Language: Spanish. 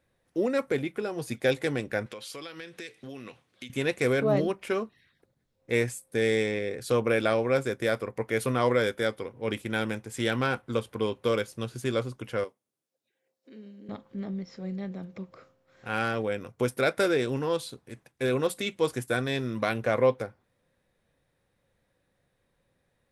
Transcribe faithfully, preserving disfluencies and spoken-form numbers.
Una película musical que me encantó, solamente uno, y tiene que ver ¿Cuál? mucho este, sobre las obras de teatro, porque es una obra de teatro originalmente. Se llama Los Productores. No sé si lo has escuchado. Mm, No, no me suena tampoco. Ah, bueno, pues trata de unos, eh, de unos tipos que están en bancarrota.